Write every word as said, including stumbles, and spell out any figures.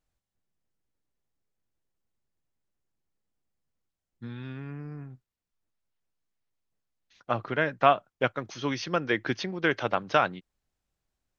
음, 아, 그래? 나 약간 구속이 심한데 그 친구들 다 남자 아니?